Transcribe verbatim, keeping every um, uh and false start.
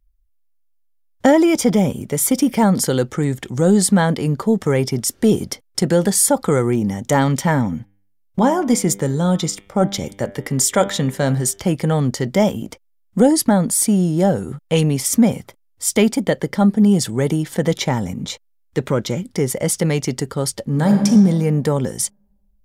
Earlier today, the City Council approved Rosemount Incorporated's bid to build a soccer arena downtown. While this is the largest project that the construction firm has taken on to date, Rosemount's C E O, Amy Smith, stated that the company is ready for the challenge. The project is estimated to cost ninety million dollars.